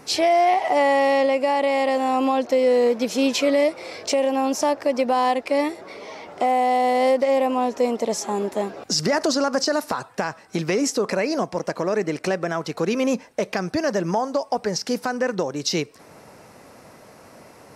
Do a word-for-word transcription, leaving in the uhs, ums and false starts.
C'è, eh, le gare erano molto difficili, c'erano un sacco di barche ed era molto interessante. Sviatoslav ce l'ha fatta. Il velista ucraino, portacolori del Club Nautico Rimini, è campione del mondo Open Skiff Under dodici.